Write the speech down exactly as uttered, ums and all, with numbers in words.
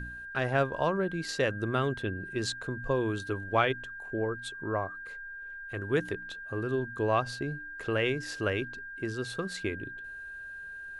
I have already said the mountain is composed of white quartz rock, and with it a little glossy clay slate is associated.